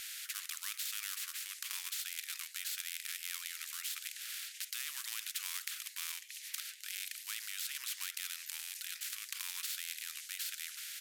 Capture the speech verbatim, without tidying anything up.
Director of the Rudd Center for Food Policy and Obesity at Yale University. Today we're going to talk about the way museums might get involved in food policy and obesity.